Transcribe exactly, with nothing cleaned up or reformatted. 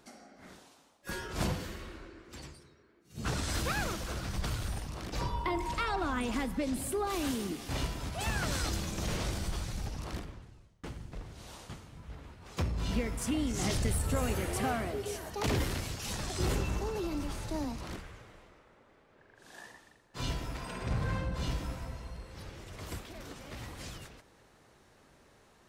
An ally has been slain! Your team has destroyed a turret. It isn't fully understood.